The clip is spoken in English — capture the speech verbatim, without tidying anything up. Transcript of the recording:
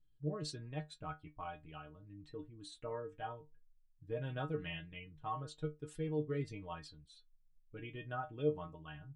Morrison next occupied the island until he was starved out. Then another man named Thomas took the fatal grazing license, but he did not live on the land.